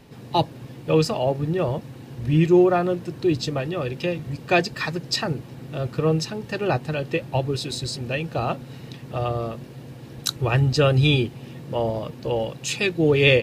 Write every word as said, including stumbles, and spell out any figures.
up. 여기서 up은요, 위로라는 뜻도 있지만요, 이렇게 위까지 가득 찬 어, 그런 상태를 나타낼 때 up을 쓸 수 있습니다. 그러니까 어, 완전히 뭐 또 최고의